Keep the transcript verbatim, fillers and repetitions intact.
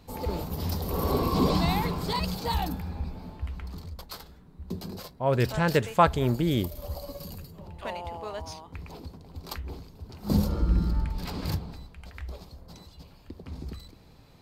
Oh, they planted fucking B. twenty-two bullets.